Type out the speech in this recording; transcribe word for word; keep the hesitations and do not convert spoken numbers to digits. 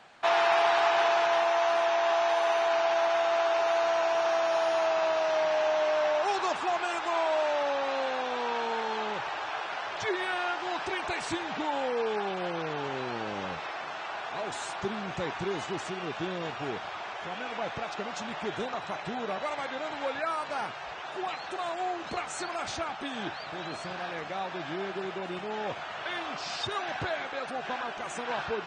O do Flamengo! Diego, trinta e cinco! Aos trinta e três do segundo tempo. O Flamengo vai praticamente liquidando a fatura. Agora vai virando goleada. quatro a um para cima da Chape. Posição era legal do Diego, ele dominou. Encheu o pé mesmo com a marcação do apoio.